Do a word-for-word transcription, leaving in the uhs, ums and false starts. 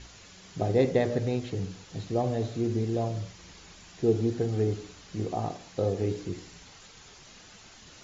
By that definition, as long as you belong to a different race, you are a racist.